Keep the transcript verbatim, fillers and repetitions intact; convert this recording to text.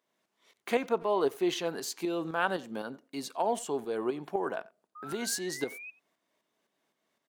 Capable, efficient, skilled management is also very important. This is the